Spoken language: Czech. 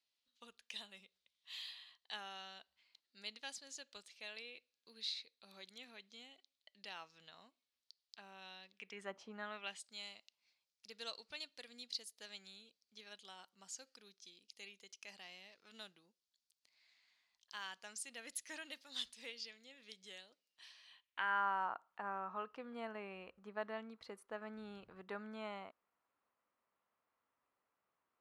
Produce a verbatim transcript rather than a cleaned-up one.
potkali. Uh, my dva jsme se potkali už hodně, hodně dávno, uh, kdy začínalo vlastně, kdy bylo úplně první představení divadla Masokrůtí, který teďka hraje v Nodu. A tam si David skoro nepamatuje, že mě viděl. A, a holky měly divadelní představení v domě